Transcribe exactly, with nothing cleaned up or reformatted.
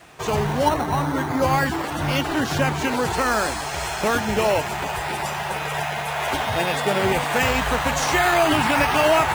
So one hundred yards, interception return. Third and goal. And it's going to be a fade for Fitzgerald, who's going to go up.